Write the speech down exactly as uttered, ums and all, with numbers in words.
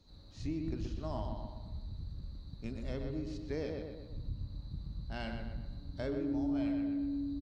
see Krishna in every step and every moment